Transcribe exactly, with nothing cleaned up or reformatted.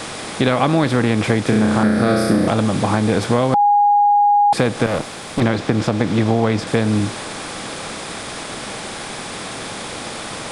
you know, I'm always really intrigued in the kind of personal element behind it as well. You said that, you know, it's been something you've always been